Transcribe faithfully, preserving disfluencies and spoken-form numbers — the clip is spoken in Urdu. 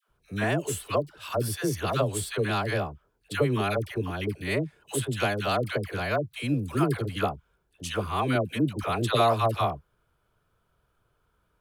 میں اس وقت حد سے زیادہ غصے میں آ گیا جب عمارت کے مالک نے اس جائیداد کا کرایہ تین گنا کر دیا جہاں میں اپنی دکان چلا رہا تھا۔